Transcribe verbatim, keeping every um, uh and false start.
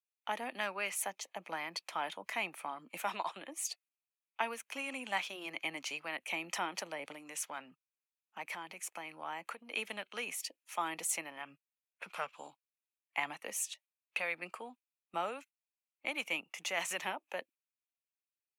I don't know where such a bland title came from, if I'm honest. I was clearly lacking in energy when it came time to labelling this one. I can't explain why I couldn't even at least find a synonym for purple. Amethyst, periwinkle, mauve, anything to jazz it up, but